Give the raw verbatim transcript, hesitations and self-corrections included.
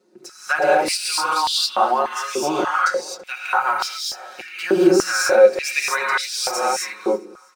that bestows one the heart. The human head is the greatest blessing.